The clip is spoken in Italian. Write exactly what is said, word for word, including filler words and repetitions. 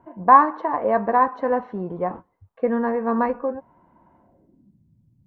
Bacia e abbraccia la figlia, che non aveva mai conosciuto.